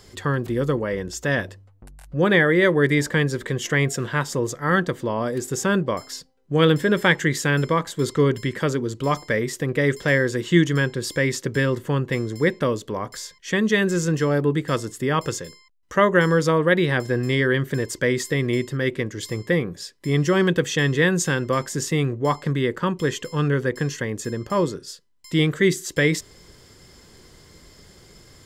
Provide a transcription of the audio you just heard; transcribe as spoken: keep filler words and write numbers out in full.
turned the other way instead. One area where these kinds of constraints and hassles aren't a flaw is the sandbox. While Infinifactory's sandbox was good because it was block-based and gave players a huge amount of space to build fun things with those blocks, Shenzhen's is enjoyable because it's the opposite. Programmers already have the near-infinite space they need to make interesting things. The enjoyment of Shenzhen's sandbox is seeing what can be accomplished under the constraints it imposes. The increased space